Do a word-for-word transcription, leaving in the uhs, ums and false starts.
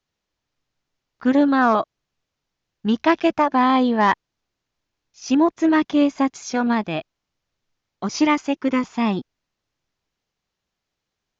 車を見かけた場合は、下妻警察署までお知らせください。